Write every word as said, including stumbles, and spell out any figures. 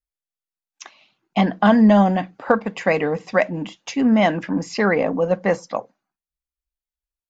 An unknown perpetrator threatened two men from Syria with a pistol.